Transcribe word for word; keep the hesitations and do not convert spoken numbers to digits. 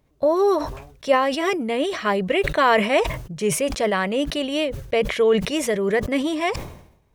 ओह! क्या यह नई हाइब्रिड कार है जिसे चलाने के लिए पेट्रोल की ज़रूरत नहीं है?